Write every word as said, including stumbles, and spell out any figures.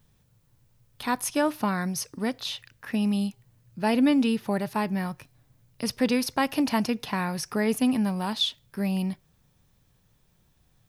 Catskill Farms rich, creamy, vitamin D fortified milk is produced by contented cows grazing in the lush, green